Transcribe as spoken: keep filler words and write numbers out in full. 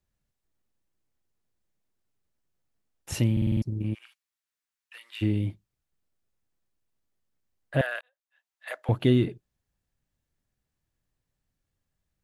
Sim, entendi. É, é porque